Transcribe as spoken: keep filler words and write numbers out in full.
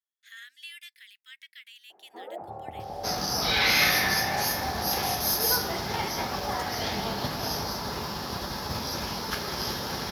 ഹാംലിയുടെ കളിപ്പാട്ടക്കടയിലേക്ക് നടക്കുമ്പോഴെല്ലാം